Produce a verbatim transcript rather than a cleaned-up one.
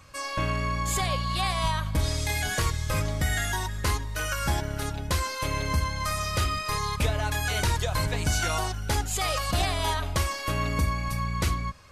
Say yeah. Got up in your face, y'all. Say yeah.